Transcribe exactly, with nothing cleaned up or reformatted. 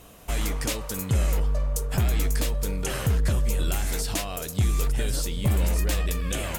How you coping though? How you coping though? Coping. Life is hard, you look thirsty, you already know.